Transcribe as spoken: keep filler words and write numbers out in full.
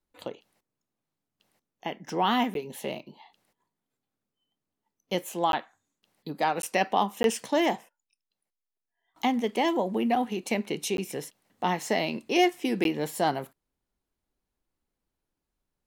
at driving thing. It's like, you got to step off this cliff. And the devil, we know he tempted Jesus by saying, if you be the Son of